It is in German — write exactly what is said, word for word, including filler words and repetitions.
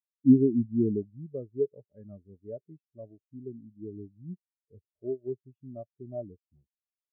Ihre Ideologie basiert auf einer sowjetisch-slawophilen Ideologie des pro-russischen Nationalismus.